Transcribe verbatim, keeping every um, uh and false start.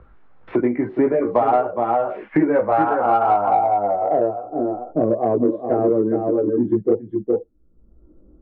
Você tem que se levar, se levar a buscar a